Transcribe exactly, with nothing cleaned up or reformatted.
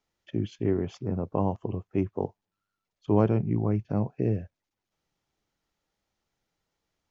too seriously in a bar full of people, so why don't you wait out here?